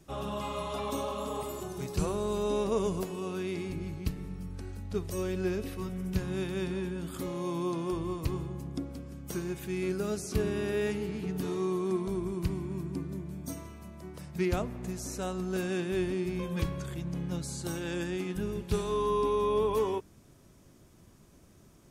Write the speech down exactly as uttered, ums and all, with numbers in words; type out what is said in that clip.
תבואי לפונך תפילותינו ואל תסלם את חינתנו טוב